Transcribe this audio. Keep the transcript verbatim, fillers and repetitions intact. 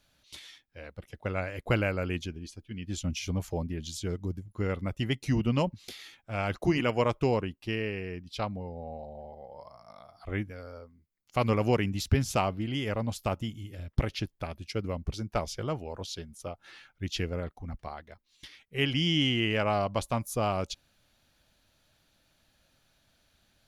Eh, perché quella è, quella è la legge degli Stati Uniti, se non ci sono fondi le agenzie governative chiudono. Eh, alcuni lavoratori che diciamo eh, fanno lavori indispensabili erano stati eh, precettati, cioè dovevano presentarsi al lavoro senza ricevere alcuna paga, e lì era abbastanza